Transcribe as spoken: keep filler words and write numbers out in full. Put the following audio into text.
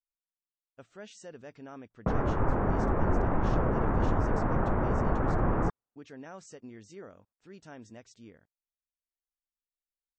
A fresh set of economic projections released Wednesday showed that officials expect to raise interest rates, which are now set near zero, three times next year.